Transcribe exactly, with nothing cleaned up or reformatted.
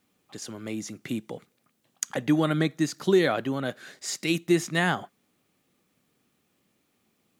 to some amazing people. I do want to make this clear. I do want to state this now.